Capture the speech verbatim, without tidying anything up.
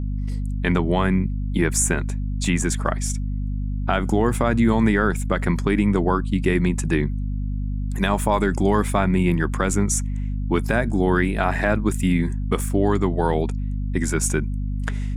and the one you have sent, Jesus Christ. I have glorified you on the earth by completing the work you gave me to do. Now, Father, glorify me in your presence with that glory I had with you before the world existed.